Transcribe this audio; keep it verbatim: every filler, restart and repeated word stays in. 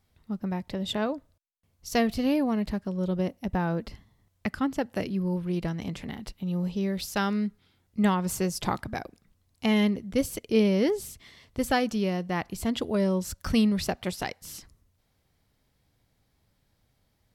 Welcome back to the show. So today I want to talk a little bit about a concept that you will read on the internet and you will hear some novices talk about. And this is this idea that essential oils clean receptor sites.